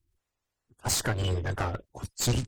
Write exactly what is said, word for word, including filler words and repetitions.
確かになんか、こっち